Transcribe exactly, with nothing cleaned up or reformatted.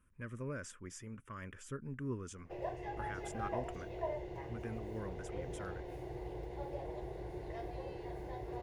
Nevertheless, we seem to find certain dualism, perhaps not ultimate, within the world as we observe it.